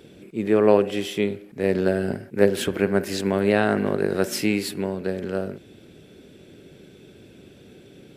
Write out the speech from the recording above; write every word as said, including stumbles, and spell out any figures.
ideologici del, del suprematismo ariano, del razzismo, del